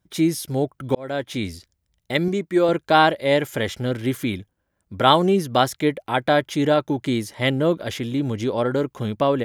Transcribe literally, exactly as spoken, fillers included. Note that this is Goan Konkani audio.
चीज स्मोक्ड गौडा चीज, Ambi Pur car air freshener refill, brownies basket आटा चिरा कुकीज हे नग आशिल्ली म्हजी ऑर्डर खंय पावल्या?